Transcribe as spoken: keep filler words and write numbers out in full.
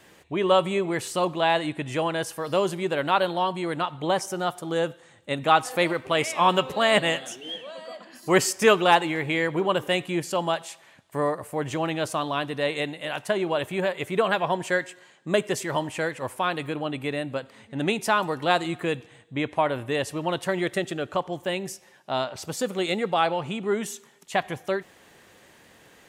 We love you. We're so glad that you could join us. For those of you that are not in Longview or not blessed enough to live in God's favorite place on the planet, we're still glad that you're here. We want to thank you so much for, for joining us online today. And, and I'll tell you what, if you, ha- if you don't have a home church, make this your home church or find a good one to get in. But in the meantime, we're glad that you could be a part of this. We want to turn your attention to a couple things, uh, specifically in your Bible, Hebrews chapter thirteen.